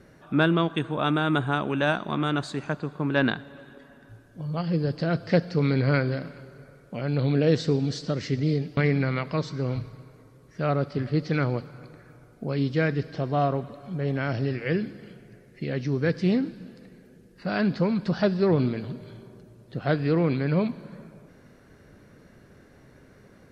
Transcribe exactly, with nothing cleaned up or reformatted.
ما الموقف أمام هؤلاء وما نصيحتكم لنا؟ والله إذا تأكدتم من هذا وأنهم ليسوا مسترشدين وإنما قصدهم إثارة الفتنة وإيجاد التضارب بين أهل العلم في أجوبتهم فأنتم تحذرون منهم تحذرون منهم